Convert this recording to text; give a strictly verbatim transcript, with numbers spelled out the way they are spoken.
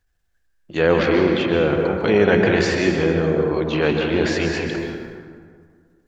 E aí eu vi o dia, acompanhei, né, cresci vendo o dia a dia, assim,